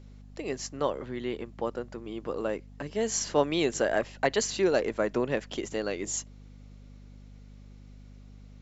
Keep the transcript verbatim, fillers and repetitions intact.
I think it's not really important to me, but like I guess for me it's like I've I just feel like if I don't have kids then like it's